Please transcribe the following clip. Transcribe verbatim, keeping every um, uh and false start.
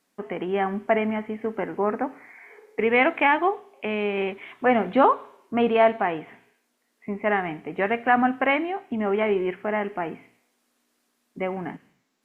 lotería, un premio así súper gordo, primero que hago, eh, bueno, yo me iría del país, sinceramente. Yo reclamo el premio y me voy a vivir fuera del país, de una.